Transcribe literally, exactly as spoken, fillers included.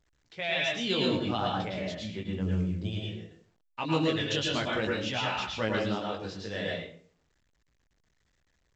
Cast the only podcast you didn't know you needed. I'm looking at just my friend Josh. Brenda's not with us today.